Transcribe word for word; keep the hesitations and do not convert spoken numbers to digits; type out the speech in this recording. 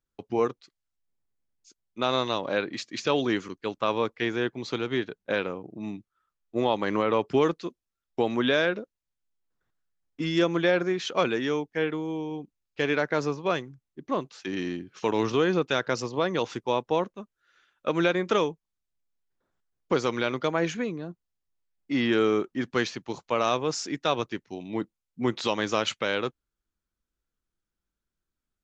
ao Porto. Não, não, não. Era, isto, isto é o livro que ele estava, que a ideia começou-lhe a vir. Era um, um homem no aeroporto com a mulher e a mulher diz: Olha, eu quero, quero ir à casa de banho. E pronto, e foram os dois até à casa de banho. Ele ficou à porta, a mulher entrou. Depois a mulher nunca mais vinha. E, eh, e depois, tipo, reparava-se e estava, tipo, mui- muitos homens à espera.